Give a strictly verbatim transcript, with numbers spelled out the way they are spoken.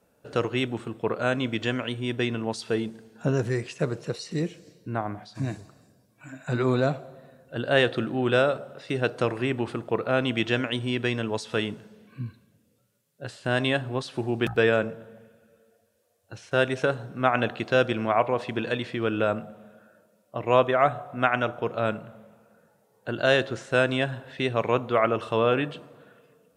الترغيب في القرآن بجمعه بين الوصفين. هذا في كتاب التفسير. نعم أحسن. الأولى الآية الأولى فيها الترغيب في القرآن بجمعه بين الوصفين. الثانية وصفه بالبيان. الثالثة معنى الكتاب المعرف بالألف واللام. الرابعة معنى القرآن. الآية الثانية فيها الرد على الخوارج